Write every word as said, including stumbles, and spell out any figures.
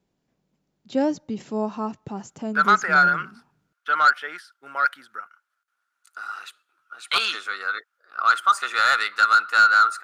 just before half past ten this morning. Davante Adams, Ja'Marr Chase ou Marquise Brown? Uh, je, je, pense hey. que je, vais y aller. Ouais, je pense que je vais y aller avec Davante Adams